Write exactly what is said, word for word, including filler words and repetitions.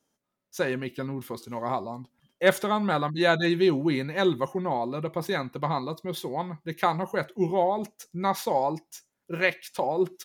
säger Mikael Nordfors i Norra Halland. Efter anmälan begärde I V O in elva journaler där patienter behandlats med ozon. Det kan ha skett oralt, nasalt, rektalt